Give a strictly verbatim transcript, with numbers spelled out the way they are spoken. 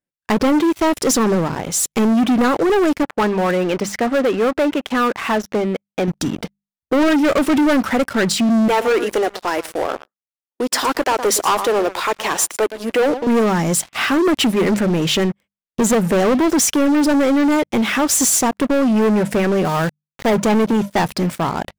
Identity theft is on the rise, and you do not want to wake up one morning and discover that your bank account has been emptied, or you're overdue on credit cards you never even applied for. We talk about this often on the podcast, but you don't realize how much of your information is available to scammers on the internet and how susceptible you and your family are to identity theft and fraud.